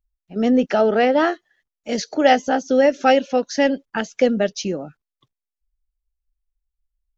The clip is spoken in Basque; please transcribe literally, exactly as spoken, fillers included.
Hemendik aurrera, eskura ezazue Firefoxen azken bertsioa.